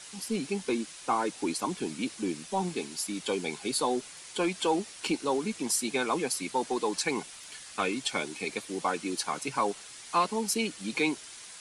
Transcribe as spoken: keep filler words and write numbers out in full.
公司已經被大陪審團以聯邦刑事罪名起訴。最早揭露呢件事嘅《紐約時報》報導稱，喺長期嘅腐敗調查之後，亞當斯已經